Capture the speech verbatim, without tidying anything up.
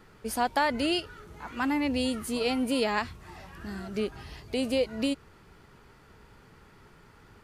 Wisata di mana nih di G N G ya. Nah, di di di